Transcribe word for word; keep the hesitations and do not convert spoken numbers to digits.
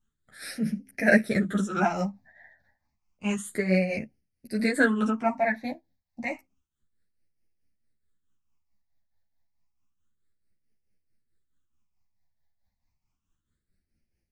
Cada quien por su lado. Este, ¿tú tienes algún otro plan para el fin de?